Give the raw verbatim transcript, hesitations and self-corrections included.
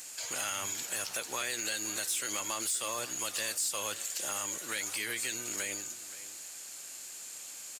um, out that way, and then that's through my mum's side. My dad's side um, ran Girrigan, ran